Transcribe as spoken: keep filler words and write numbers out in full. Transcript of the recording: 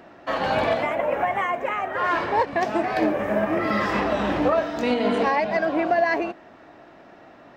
Himala dyan! Kahit anong himalahin.